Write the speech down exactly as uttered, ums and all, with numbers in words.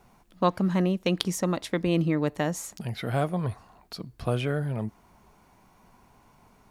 Welcome, honey. Thank you so much for being here with us. Thanks for having me. It's a pleasure, and I'm